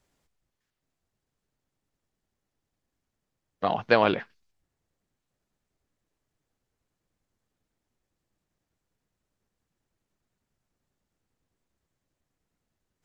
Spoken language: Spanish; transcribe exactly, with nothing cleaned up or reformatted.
Vamos, démosle.